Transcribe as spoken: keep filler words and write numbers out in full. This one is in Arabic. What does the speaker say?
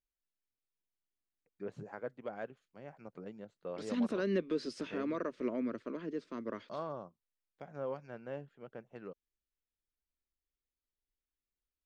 بس الحاجات دي بقى عارف، ما هي احنا طالعين يا اسطى بس هي احنا مره، طالعين نتبسط صح، يا فاهمني؟ مرة في العمر فالواحد يدفع براحته. اه. فاحنا لو احنا هننام في مكان حلو